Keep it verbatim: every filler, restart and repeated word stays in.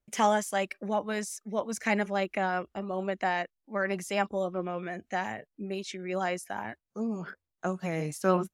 tell us like what was what was kind of like a, a moment that, or an example of a moment that made you realize that? Ooh, okay. So